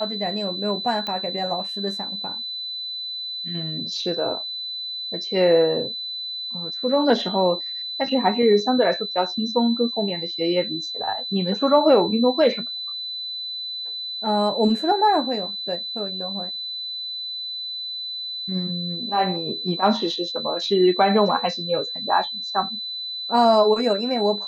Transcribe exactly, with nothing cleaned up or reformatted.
这点，你有没有办法改变老师的想法？嗯，是的，而且，呃，初中的时候，但是还是相对来说比较轻松，跟后面的学业比起来，你们初中会有运动会什么的？呃，我们初中当然会有，对，会有运动会。嗯，那你你当时是什么？是观众吗？还是你有参加什么项目？呃，我有，因为我跑